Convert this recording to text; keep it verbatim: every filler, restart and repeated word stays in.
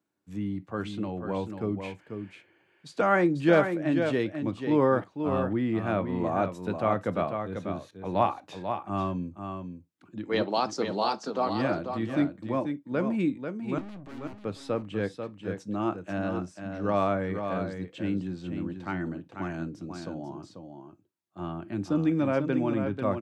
the personal, the personal wealth, coach, wealth coach. Starring, Starring Jeff and Jeff Jake and McClure. Jake McClure. Uh, we uh, have we lots have to lots talk about. To talk this about. Is this a lot. A lot. Um, um, we have lots of lots of talk yeah. about. Do you yeah. think? Do you well, think, let well, me let me let up a subject, a subject that's not that's as, not as dry, dry as the changes, as in, the retirement in the retirement plans, plans and so on. And so on. Uh, and something uh, that and I've been wanting to talk